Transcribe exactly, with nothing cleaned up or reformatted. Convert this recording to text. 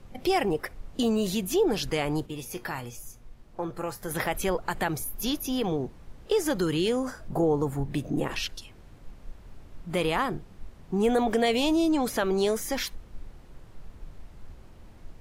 соперник, и не единожды они пересекались. Он просто захотел отомстить ему и задурил голову бедняжки. Дариан ни на мгновение не усомнился, что